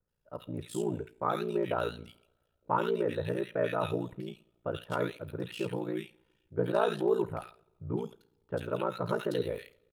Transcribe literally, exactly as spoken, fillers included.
अपनी सूंड पानी में डाल दी। पानी में लहरें पैदा हो उठी, परछाई अदृश्य हो गई। गजराज बोल उठा, दूत चंद्रमा कहाँ चले गए?